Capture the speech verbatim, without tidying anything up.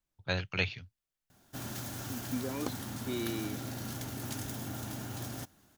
época del colegio. Digamos que